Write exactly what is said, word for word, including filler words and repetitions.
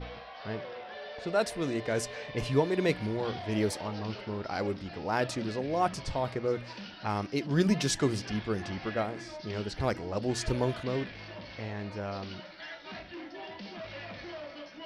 right? So that's really it, guys. If you want me to make more videos on monk mode, I would be glad to. There's a lot to talk about. Um, it really just goes deeper and deeper, guys. You know, there's kind of like levels to monk mode, and um,